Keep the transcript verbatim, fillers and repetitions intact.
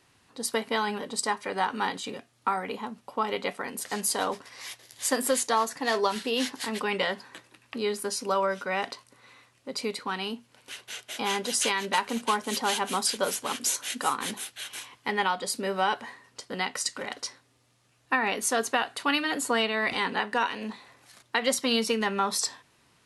just by feeling that just after that much you already have quite a difference. And so since this doll's kind of lumpy, I'm going to use this lower grit, the two twenty, and just sand back and forth until I have most of those lumps gone. And then I'll just move up to the next grit. Alright, so it's about twenty minutes later and I've gotten, I've just been using the most